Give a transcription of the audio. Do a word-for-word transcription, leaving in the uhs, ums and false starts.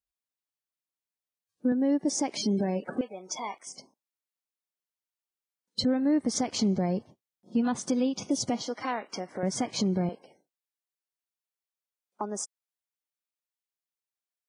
Remove a section break within text. To remove a section break, you must delete the special character for a section break. On the